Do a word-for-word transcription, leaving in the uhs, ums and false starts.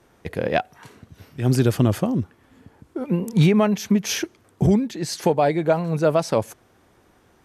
Ja. Wie haben Sie davon erfahren? Jemand mit Hund ist vorbeigegangen, unser Wasser